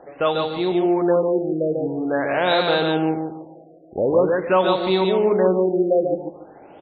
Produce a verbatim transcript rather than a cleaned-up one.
يستغفرون للذين آمنوا ويستغفرون للذين